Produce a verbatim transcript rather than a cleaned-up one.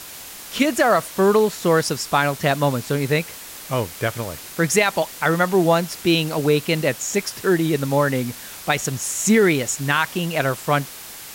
Kids are a fertile source of Spinal Tap moments, don't you think? Oh, definitely. For example, I remember once being awakened at six thirty in the morning by some serious knocking at our front